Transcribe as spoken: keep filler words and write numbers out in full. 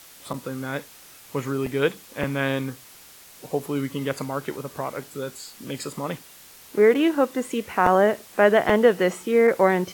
something that was really good, and then hopefully we can get to market with a product that makes us money. Where do you hope to see Pallet by the end of this year or in